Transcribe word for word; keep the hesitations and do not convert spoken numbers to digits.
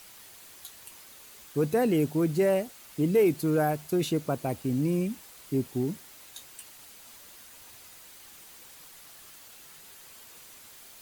Hòtẹ́ẹ̀lì Èkó jẹ́ ilé ìtura tó ṣe pàtàkì ní Èkó.